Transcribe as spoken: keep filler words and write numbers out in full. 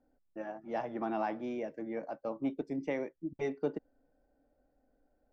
ya, ya gimana lagi atau gi- atau ngikutin cewek ngikutin